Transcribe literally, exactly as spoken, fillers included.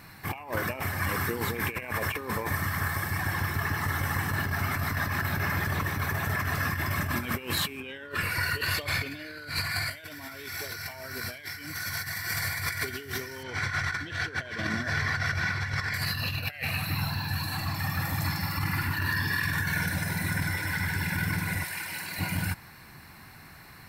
power, that it feels like you have a turbo. And it goes through there, hooks up in there, atomized by the power of the vacuum. Because there's a little mixer head on there.